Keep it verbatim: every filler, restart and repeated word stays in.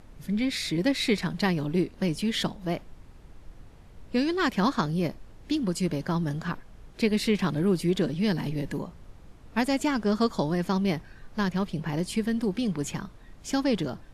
百分之十的市场占有率位居首位。由于辣条行业并不具备高门槛，这个市场的入局者越来越多，而在价格和口味方面，辣条品牌的区分度并不强，消费者